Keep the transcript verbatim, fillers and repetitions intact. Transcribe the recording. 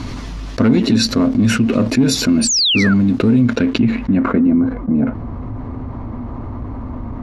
Правительства несут ответственность за мониторинг таких необходимых мер.